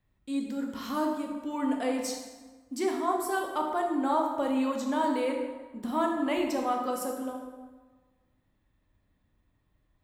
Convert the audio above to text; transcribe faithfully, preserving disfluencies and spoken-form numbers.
ई दुर्भाग्यपूर्ण अछि जे हमसभ अपन नव परियोजना लेल धन नहि जमा कऽ सकलहुँ।